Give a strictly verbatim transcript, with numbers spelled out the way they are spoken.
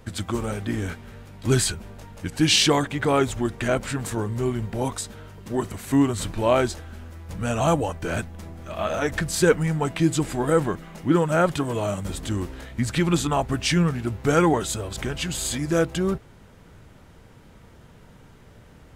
It's a good idea. Listen, if this Sharky guy's worth capturing for a million bucks worth of food and supplies, man, I want that. I, I could set me and my kids up forever. We don't have to rely on this dude. He's given us an opportunity to better ourselves. Can't you see that, dude?